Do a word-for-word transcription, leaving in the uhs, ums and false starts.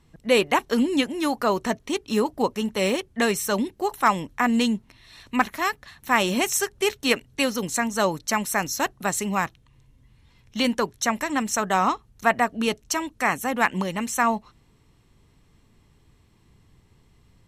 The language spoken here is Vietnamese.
để đáp ứng những nhu cầu thật thiết yếu của kinh tế, đời sống, quốc phòng, an ninh. Mặt khác, phải hết sức tiết kiệm tiêu dùng xăng dầu trong sản xuất và sinh hoạt. Liên tục trong các năm sau đó, và đặc biệt trong cả giai đoạn mười năm sau,